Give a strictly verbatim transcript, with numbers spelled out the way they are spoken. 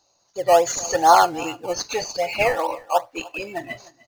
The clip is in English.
Today's tsunami was just a herald of the imminent